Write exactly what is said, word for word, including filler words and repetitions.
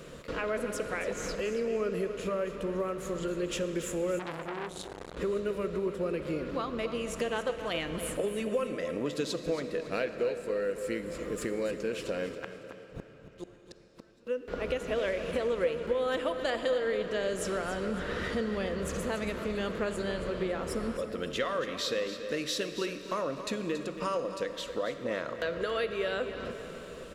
I wasn't surprised. Anyone who tried to run for the election before and he will never do it one again. Well, maybe he's got other plans. Only one man was disappointed. I'd go for it if he, if he went this time. I guess Hillary. Hillary. Well, I hope that Hillary does run and wins, because having a female president would be awesome. But the majority say they simply aren't tuned into politics right now. I have no idea